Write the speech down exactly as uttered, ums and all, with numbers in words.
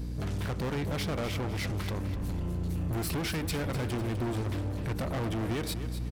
который ошарашил Вашингтон. Вы слушаете радио «Медуза». Это аудиоверсия